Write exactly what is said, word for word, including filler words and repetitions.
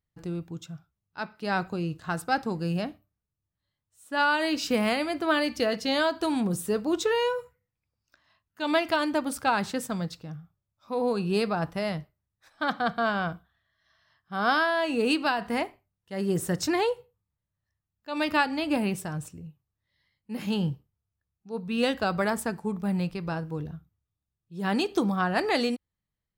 हुए पूछा, अब क्या कोई खास बात हो गई है? सारे शहर में तुम्हारे चर्चे हैं और तुम मुझसे पूछ रहे हो? कमलकांत अब उसका आशय समझ गया। हो ये बात है। हाँ हाँ हाँ हाँ यही बात है। क्या ये सच नहीं? कमलकांत ने गहरी सांस ली। नहीं, वो बियर का बड़ा सा घूंट भरने के बाद बोला, यानी तुम्हारा नलिनी